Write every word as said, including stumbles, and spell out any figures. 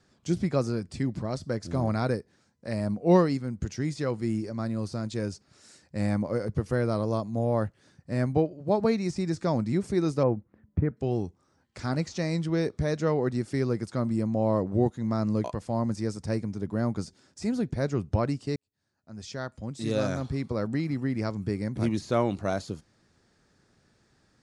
just because of the two prospects mm. going at it, um, or even Patricio v. Emmanuel Sanchez. Um, I, I prefer that a lot more. Um, but what way do you see this going? Do you feel as though Pitbull can exchange with Pedro, or do you feel like it's going to be a more working man-like oh. performance? He has to take him to the ground, because it seems like Pedro's body kick and the sharp punches yeah. he's landing on people are really, really having big impact. He was so impressive.